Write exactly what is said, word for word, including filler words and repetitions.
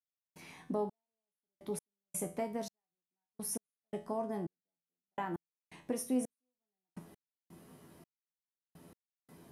България е сред осемдесетте държави с рекорден бюджет за отбрана. Предстои